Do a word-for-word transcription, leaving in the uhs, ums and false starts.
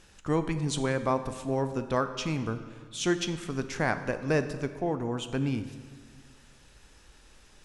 groping his way about the floor of the dark chamber, searching for the trap that led to the corridors beneath.